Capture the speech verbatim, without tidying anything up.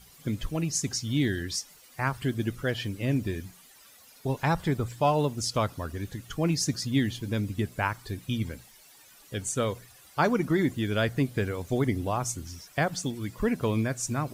some twenty-six years after the Depression ended, well, after the fall of the stock market, it took twenty-six years for them to get back to even. And so I would agree with you that I think that avoiding losses is absolutely critical, and that's not